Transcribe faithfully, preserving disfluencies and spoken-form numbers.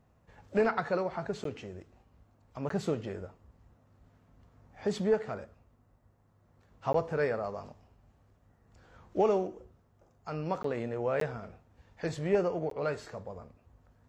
dhinaca kale waxaa ka soo jeeday ama ka soo jeeda xisbiyo kale haba tira yaraadaan walow aan maqlaynay waayahan xisbiyada ugu culayska badan